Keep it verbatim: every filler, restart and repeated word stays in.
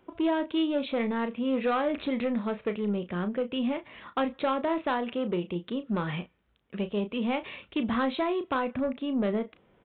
Ethiopia की ये शरणार्थी रॉयल चिल्ड्रन हॉस्पिटल में काम करती है और चौदह साल के बेटे की मां है। वे कहती है कि भाषाई पाठों की मदद